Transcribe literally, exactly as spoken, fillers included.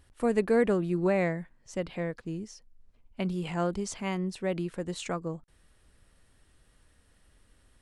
"For the girdle you wear," said Heracles, and he held his hands ready for the struggle.